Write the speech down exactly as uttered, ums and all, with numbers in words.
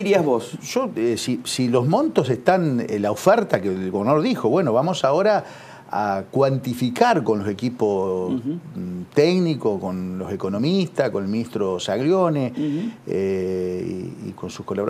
dirías vos? Yo, eh, si, si los montos están en la oferta que el gobernador dijo, bueno, vamos ahora a cuantificar con los equipos uh-huh. técnicos, con los economistas, con el ministro Saglione uh-huh. eh, y, y con sus colaboradores.